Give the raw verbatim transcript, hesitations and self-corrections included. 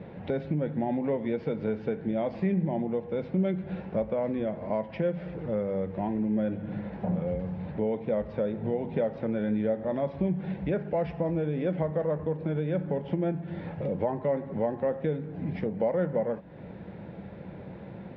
Տեսնում եք մամուլով ես էլ ձեզ հետ միասին, մամուլով տեսնում ենք դատարանի առջև կանգնում են բողոքի ակցիայի, բողոքի ակցիաներ են իրականացնում եւ պաշտպանները եւ հակառակորդները եւ փորձում են վանկարկել ինչ որ բառեր, բառակ